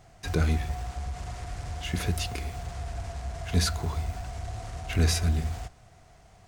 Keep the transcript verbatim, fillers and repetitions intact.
C'est arrivé. Je suis fatigué. Je laisse courir. Je laisse aller.